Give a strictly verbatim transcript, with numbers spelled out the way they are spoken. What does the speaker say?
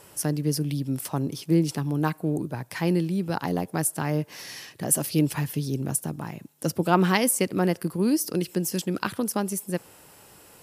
sein, die wir so lieben, von Ich will nicht nach Monaco über Keine Liebe, I Like My Style. Da ist auf jeden Fall für jeden was dabei. Das Programm heißt, sie hat immer nett gegrüßt und ich bin zwischen dem achtundzwanzigsten September